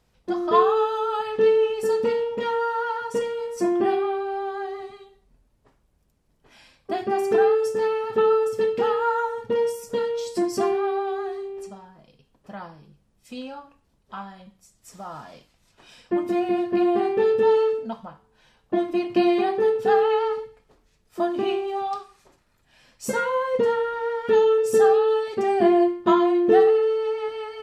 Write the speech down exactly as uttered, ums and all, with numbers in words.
Doch all disse ting er sind so klein, denn das Größte, was wir können, ist Mensch zu sein. Zwei, drei, vier, eins, zwei. Und wir gehen den Weg, nochmal, und wir gehen den Weg von hier, Seite an Seite.